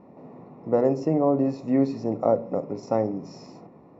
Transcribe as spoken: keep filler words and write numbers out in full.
balancing all these views is an art not A science